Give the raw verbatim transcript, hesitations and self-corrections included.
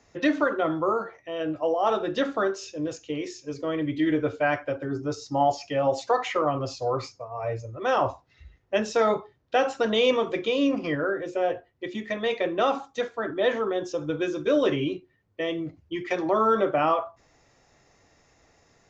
a different number, and a lot of the difference in this case is going to be due to the fact that there's this small scale structure on the source, the eyes and the mouth. And so that's the name of the game here, is that if you can make enough different measurements of the visibility, then you can learn about